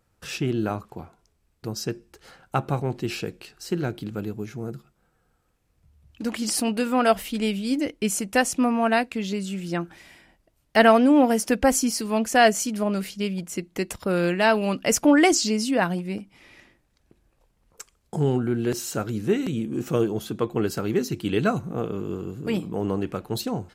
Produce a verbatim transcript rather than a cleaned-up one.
chercher là, quoi, dans cet apparent échec. C'est là qu'il va les rejoindre. Donc ils sont devant leur filet vide et c'est à ce moment-là que Jésus vient. Alors nous, on reste pas si souvent que ça assis devant nos filets vides. C'est peut-être euh, là où on... Est-ce qu'on laisse Jésus arriver ? On le laisse arriver. Il... Enfin, on ne sait pas qu'on le laisse arriver, c'est qu'il est là. Euh, oui. On n'en est pas conscient.